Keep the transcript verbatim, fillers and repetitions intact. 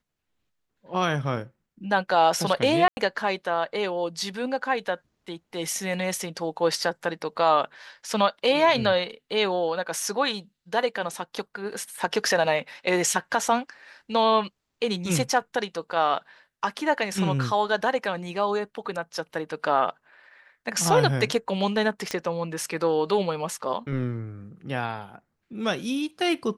はいはい。なんか、その 確かに エーアイ ね。が描いた絵を自分が描いたって言って エスエヌエス に投稿しちゃったりとか、その うん エーアイ のうん。絵をなんかすごい誰かの作曲、作曲者じゃない、えー作家さんの絵に似せうん。ちゃったりとか、明らかにそのうんうん。顔が誰かの似顔絵っぽくなっちゃったりとか、なんかそういうのってはいはい。結構問題になってきてると思うんですけど、どう思いますか？うん。いやー、まあ言いたいこ